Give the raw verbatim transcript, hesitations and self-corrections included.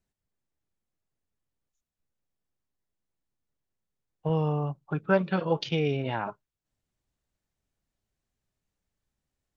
เออเฮ้ยเพื่อนเธอโอเคอ่ะ